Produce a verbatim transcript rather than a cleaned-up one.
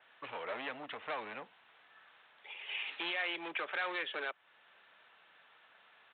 Por favor, había mucho fraude, ¿no? Y hay mucho fraude, es una